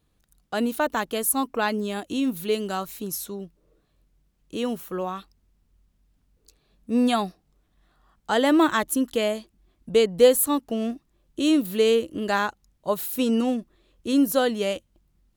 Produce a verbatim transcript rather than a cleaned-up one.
Ɔnifátàkɛ sɔ́klɔ ányiɛ ívlèŋga ɔfíisú íwuuflɔ́á. Nyɔ́ ɔlɛ́má atínkɛ bede sɔ́kɔ́ ívlèŋga ɔfínú ínzɔ́liɛ